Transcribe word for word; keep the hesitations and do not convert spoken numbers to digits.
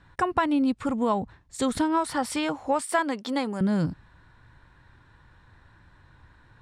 कम्पानिनि फोरबोआव जौसाङाव सासे ह'स्ट जानो गिनाय मोनो।